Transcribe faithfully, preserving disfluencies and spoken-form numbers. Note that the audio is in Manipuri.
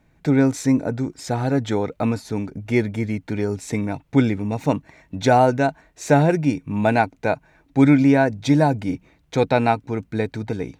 ꯇꯨꯔꯦꯜꯁꯤꯡ ꯑꯗꯨ ꯁꯍꯔꯖꯣꯔ ꯑꯃꯁꯨꯡ ꯒꯤꯔꯒꯤꯔꯤ ꯇꯨꯔꯦꯜꯁꯤꯡꯅ ꯄꯨꯜꯂꯤꯕ ꯃꯐꯝ ꯖꯥꯜꯗ ꯁꯍꯔꯒꯤ ꯃꯅꯥꯛꯇ ꯄꯨꯔꯨꯂꯤꯌꯥ ꯖꯤꯂꯥꯒꯤ ꯆꯣꯇꯥꯅꯥꯒꯄꯨꯔ ꯄ꯭ꯂꯦꯇꯨꯗ ꯂꯩ꯫